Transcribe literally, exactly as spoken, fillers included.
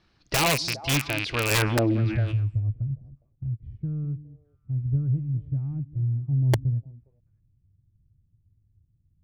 Dallas' defense really has no easy. Like, sure, like, they're hitting shots and almost at